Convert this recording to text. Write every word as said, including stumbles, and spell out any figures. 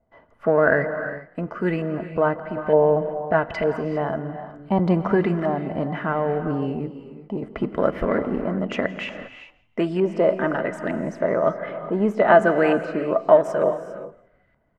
for including Black people, baptizing them, and including them in how we gave people authority in the church. They used it, I'm not explaining this very well, they used it as a way to also